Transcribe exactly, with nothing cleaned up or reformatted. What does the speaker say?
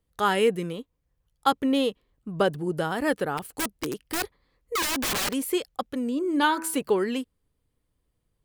قائد نے اپنے بدبودار اطراف کو دیکھ کر ناگواری سے اپنی ناک سکوڑ لی۔